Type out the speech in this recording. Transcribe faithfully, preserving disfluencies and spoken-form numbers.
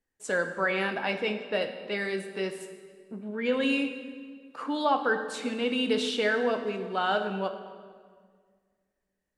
or brand, I think that there is this really cool opportunity to share what we love and what